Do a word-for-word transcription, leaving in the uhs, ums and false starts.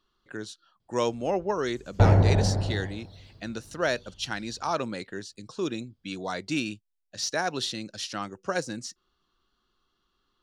Makers grow more worried about data security and the threat of Chinese automakers, including B Y D, establishing a stronger presence